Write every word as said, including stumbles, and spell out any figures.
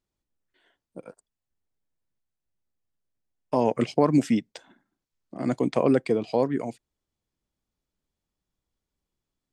اه الحوار مفيد. انا كنت هقول لك كده، الحوار بيبقى مفيد.